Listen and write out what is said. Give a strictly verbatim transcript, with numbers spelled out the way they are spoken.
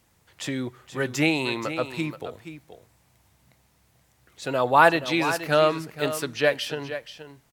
to, to redeem, redeem a, people. a people. So now why did so Jesus, why did come, Jesus come in subjection? In subjection?